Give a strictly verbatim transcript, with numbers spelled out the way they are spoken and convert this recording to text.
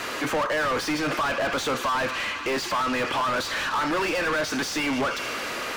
For Arrow, Season five, Episode five is finally upon us. I'm really interested to see what